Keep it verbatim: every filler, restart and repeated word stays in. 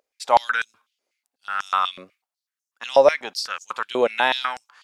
started, um, and all that good stuff. What they're doing now,